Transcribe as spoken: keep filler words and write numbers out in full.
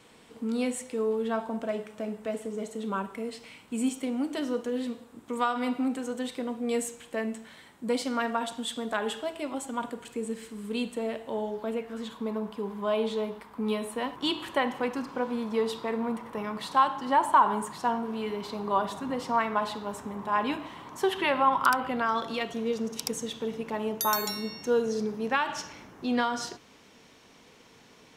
conheço, que eu já comprei, que tenho peças destas marcas. Existem muitas outras, provavelmente muitas outras que eu não conheço, portanto deixem lá embaixo nos comentários qual é que é a vossa marca portuguesa favorita ou quais é que vocês recomendam que eu veja, que conheça. E portanto foi tudo para o vídeo de hoje, espero muito que tenham gostado. Já sabem, se gostaram do vídeo deixem gosto, deixem lá embaixo o vosso comentário, subscrevam ao canal e ativem as notificações para ficarem a par de todas as novidades e nós